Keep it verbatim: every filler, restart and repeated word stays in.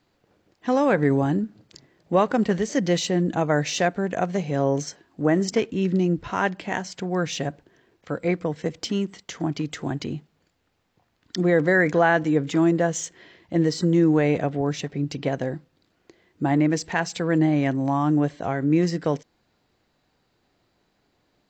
Hello everyone. Welcome to this edition of our Shepherd of the Hills Wednesday evening podcast worship for April fifteenth, twenty twenty. We are very glad that you have joined us in this new way of worshiping together. My name is Pastor Renee, and along with our musical